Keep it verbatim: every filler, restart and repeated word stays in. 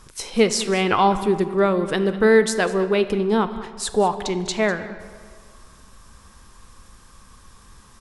Its hiss ran all through the grove, and the birds that were wakening up squawked in terror.